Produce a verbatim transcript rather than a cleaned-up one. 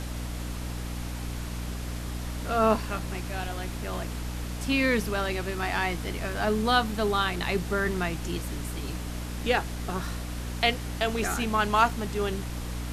Oh, oh my god, I like feel like tears welling up in my eyes. I love the line, I burn my decency. Yeah. Ugh. And and we god. see Mon Mothma doing